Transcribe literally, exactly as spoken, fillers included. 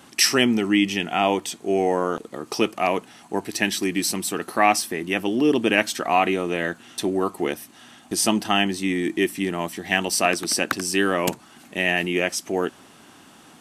trim the region out or, or clip out or potentially do some sort of crossfade. You have a little bit extra audio there to work with. Because sometimes you, if you know, if your handle size was set to zero and you export